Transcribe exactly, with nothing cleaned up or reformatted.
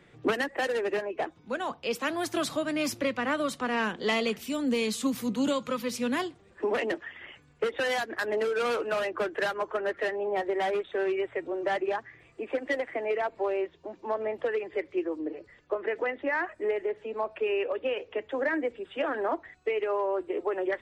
Buenas tardes, Verónica. Bueno, ¿están nuestros jóvenes preparados para la elección de su futuro profesional? Bueno, eso es, a, a menudo nos encontramos con nuestras niñas de la ESO y de secundaria y siempre les genera pues un momento de incertidumbre. Con frecuencia les decimos que, oye, que es tu gran decisión, ¿no? Pero, bueno, ya